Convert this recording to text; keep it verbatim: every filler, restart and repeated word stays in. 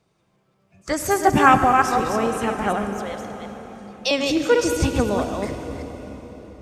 This is the power box we always have problems with. If you could just take a look.